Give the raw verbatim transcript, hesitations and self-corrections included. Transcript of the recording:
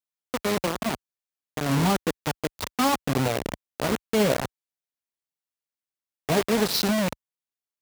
market at the top of the mountain, right there. Right where the sun